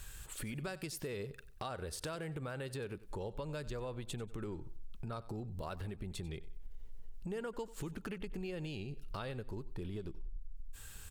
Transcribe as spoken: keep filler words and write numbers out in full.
Feedback ఇస్తే ఆ restaurant manager కోపంగా జవాబిచ్చినప్పుడు నాకు బాధనిపించింది. నేనొక ఫుడ్ క్రిటిక్ని అని ఆయనకు తెలియదు.